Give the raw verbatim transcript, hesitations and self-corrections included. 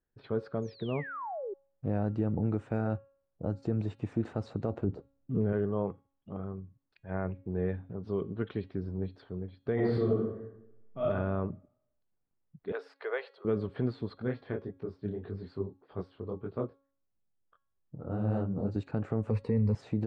Ich weiß gar nicht genau. Ja, die haben ungefähr, also die haben sich gefühlt fast verdoppelt. Ja, genau. Ähm, ja, nee, also wirklich, die sind nichts für mich. Denkst du, ähm, es ist gerecht, also findest du es gerechtfertigt, dass die Linke sich so fast verdoppelt hat? Ähm, also ich kann schon verstehen, dass viele